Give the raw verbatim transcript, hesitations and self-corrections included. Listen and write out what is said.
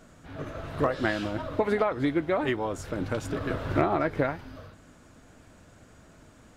Great man though. What was he like? Was he a good guy? He was fantastic, yeah. Right, okay.